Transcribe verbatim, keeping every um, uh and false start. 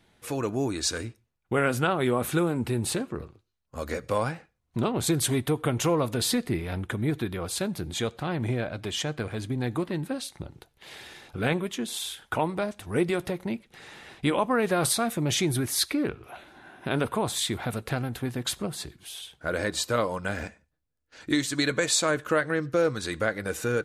Before the war, you see. Whereas now you are fluent in several. I'll get by? No, since we took control of the city and commuted your sentence, your time here at the chateau has been a good investment. Languages, combat, radio technique. You operate our cipher machines with skill. And, of course, you have a talent with explosives. Had a head start on that. Used to be the best safe cracker in Bermondsey back in the thirties.